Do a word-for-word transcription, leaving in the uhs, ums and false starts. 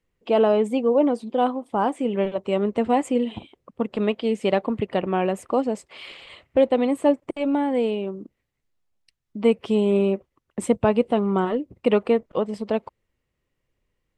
que a la vez digo, bueno, es un trabajo fácil, relativamente fácil, porque me quisiera complicar más las cosas. Pero también está el tema de, de que se pague tan mal. Creo que otra es otra